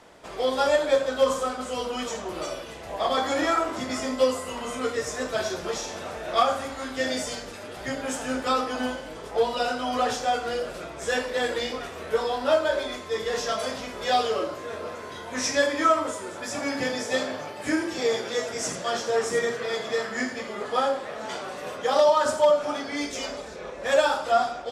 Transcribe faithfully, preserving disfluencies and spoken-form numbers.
Onlar elbette dostlarımız olduğu için burada. Ama görüyorum ki bizim dostluğumuzun ötesine taşınmış. Artık ülkemizin Kıbrıs Türk halkını, onların uğraşlarını, zevklerini ve onlarla birlikte yaşamı ciddiye alıyorlar. Düşünebiliyor musunuz? Bizim ülkemizde Türkiye'ye bilet kesip maçları seyretmeye giden büyük bir grup var. Yalova Spor Kulübü için her hafta